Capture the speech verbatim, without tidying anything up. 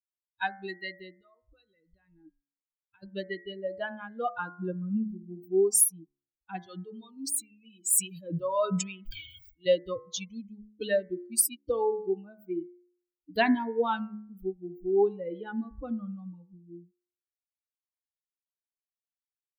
Agbledededɔwɔƒe le Ghana. Agbledede le Ghana lɔ agblemenu vovovowo si adzɔdomɔnu si li si he dɔwɔɖui le dziɖuɖu kple ɖokuisitɔwo gome vɛ. Ghana wɔa nuku vovovowo le yame ƒe nɔnɔme vovovo.